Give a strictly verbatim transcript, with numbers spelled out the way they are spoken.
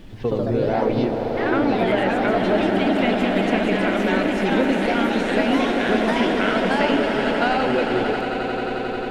So good, how are you? I'm blessed, I'm blessed. Thank you for taking time out to really conversate with me, conversate uh, with